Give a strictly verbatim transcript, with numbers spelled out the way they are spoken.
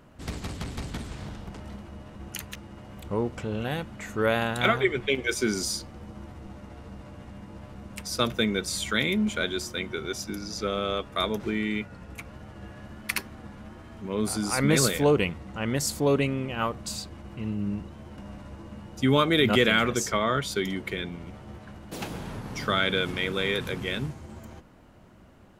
Oh, Claptrap. I don't even think this is something that's strange. I just think that this is uh, probably Moses. Uh, I miss melee. floating. I miss floating out in. Do you want me to get out of the car so you can try to melee it again?